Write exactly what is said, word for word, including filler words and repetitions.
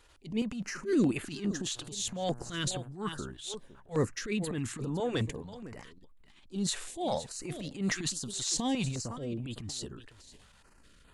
It may be true if the interest of a small class of workers, or of tradesmen for the moment, are looked at. It is false if the interests of society as a whole be considered.